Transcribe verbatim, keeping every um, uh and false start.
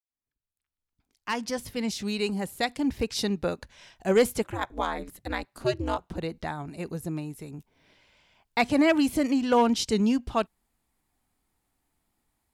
I just finished reading her second fiction book, Aristocrat Wives, and I could not put it down. It was amazing. Ekene recently launched a new podcast